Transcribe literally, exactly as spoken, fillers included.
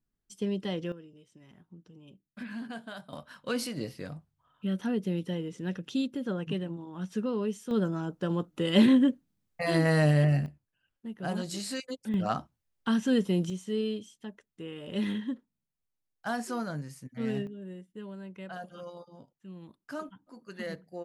してみたい料理ですね。本当に。美味しいですよ。いや、食べてみたいです。なんか聞いてただけでも、あ、すごい美味しそうだなって思って。ええ、なんかわ、あの、自炊ですはい。か？あ、そうですね。自炊したくて。あ、そうなんですそうです、ね。そうです。でもなんかやっぱ、あいの、つも、韓国であ、はい。こ